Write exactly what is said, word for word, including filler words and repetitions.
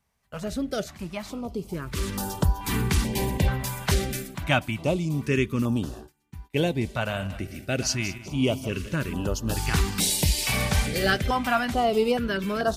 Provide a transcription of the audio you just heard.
Los asuntos que ya son noticia. Capital Intereconomía. Clave para anticiparse y acertar en los mercados. La compra-venta de viviendas modera